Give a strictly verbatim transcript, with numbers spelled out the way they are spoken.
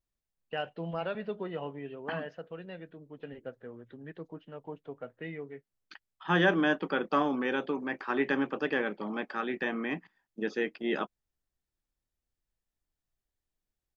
क्या तुम्हारा भी तो कोई हॉबीज होगा, ऐसा थोड़ी ना कि तुम कुछ नहीं करते होगे, तुम भी तो कुछ ना कुछ तो करते ही होगे। हाँ यार, मैं तो करता हूँ। मेरा तो मैं खाली टाइम में पता क्या करता हूँ, मैं खाली टाइम में जैसे कि